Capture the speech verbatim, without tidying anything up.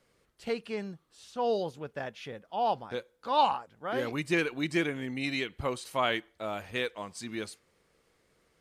taken souls with that shit. Oh my yeah. God, right? Yeah, we did we did an immediate post-fight uh, hit on C B S